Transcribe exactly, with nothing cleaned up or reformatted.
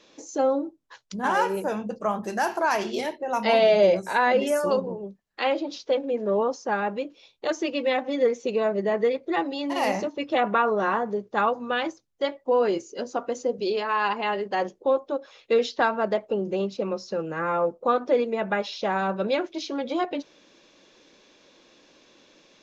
São. Nossa, aí, pronto, ainda traía, pelo amor é, de Deus. Aí, eu, aí a gente terminou, sabe? Eu segui minha vida, ele seguiu a vida dele. Pra mim, no início, é. eu fiquei abalada e tal, mas depois eu só percebi a realidade, quanto eu estava dependente emocional, quanto ele me abaixava, minha autoestima de repente